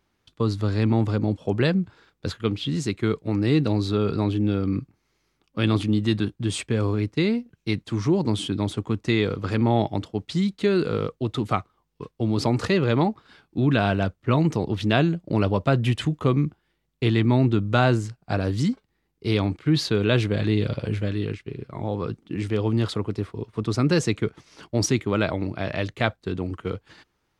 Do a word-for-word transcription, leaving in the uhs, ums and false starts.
se pose vraiment, vraiment problème. Parce que comme tu dis, c'est qu'on est dans, euh, dans, une, on est dans une idée de, de supériorité et toujours dans ce, dans ce côté vraiment anthropique, euh, auto, enfin, homocentré vraiment, où la, la plante, au final, on ne la voit pas du tout comme élément de base à la vie. Et en plus, là, je vais aller, je vais aller, je vais, je vais revenir sur le côté photosynthèse, c'est que on sait que voilà, on, elle, elle capte donc